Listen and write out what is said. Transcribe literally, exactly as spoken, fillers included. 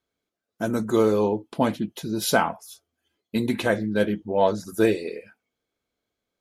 and the girl pointed to the south, indicating that it was there.